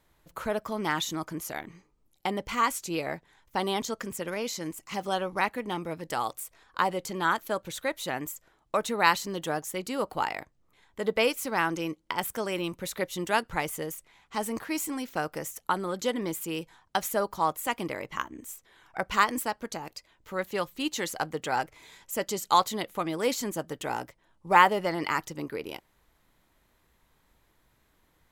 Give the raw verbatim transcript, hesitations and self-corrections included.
of critical national concern. In the past year, financial considerations have led a record number of adults either to not fill prescriptions or to ration the drugs they do acquire. The debate surrounding escalating prescription drug prices has increasingly focused on the legitimacy of so-called secondary patents, or patents that protect peripheral features of the drug, such as alternate formulations of the drug, rather than an active ingredient.